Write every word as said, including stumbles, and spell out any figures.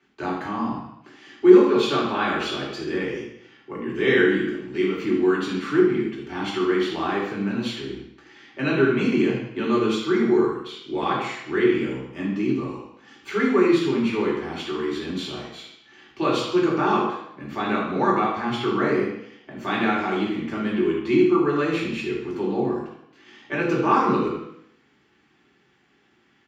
dot com. We hope you'll stop by our site today. When you're there, you can leave a few words in tribute to Pastor Ray's life and ministry. And under Media, you'll notice three words: Watch, Radio, and Devo. Three ways to enjoy Pastor Ray's insights. Plus, click About and find out more about Pastor Ray and find out how you can come into a deeper relationship with the Lord. And at the bottom of the